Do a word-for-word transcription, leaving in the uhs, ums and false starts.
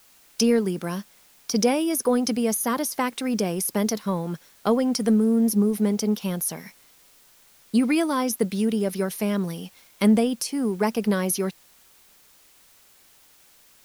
Dear Libra, today is going to be a satisfactory day spent at home, owing to the moon's movement in Cancer. You realize the beauty of your family, and they too recognize your